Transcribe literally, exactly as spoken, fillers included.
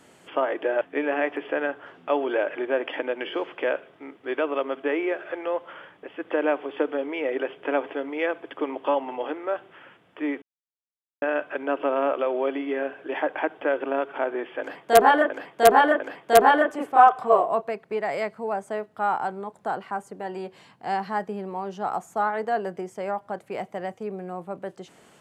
صاعدة لنهاية السنة أو لا. لذلك احنا نشوف بنظرة مبدئية أنه ستة آلاف وسبعمائة إلى ستة آلاف وثمانمائة بتكون مقاومة مهمة النظرة الأولية حتى إغلاق هذه السنة. طيب هل طيب هل طيب هل اتفاق أوبك برأيك هو سيبقى النقطة الحاسمة لهذه الموجة الصاعدة الذي سيعقد في الثلاثين من نوفمبر؟